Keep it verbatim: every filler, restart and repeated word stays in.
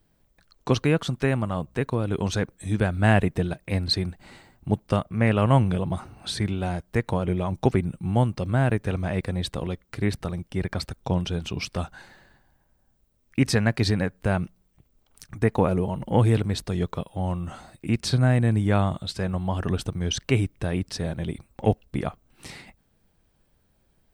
Koska jakson teemana on tekoäly, on se hyvä määritellä ensin, mutta meillä on ongelma, sillä tekoälyllä on kovin monta määritelmää eikä niistä ole kristallinkirkasta konsensusta. Itse näkisin, että tekoäly on ohjelmisto, joka on itsenäinen ja sen on mahdollista myös kehittää itseään eli oppia.